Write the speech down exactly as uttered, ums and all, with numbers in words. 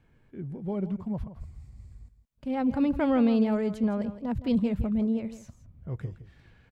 Hvor er det, du kommer fra? Okay, I'm coming from Romania originally, and I've been here for many years. Okay.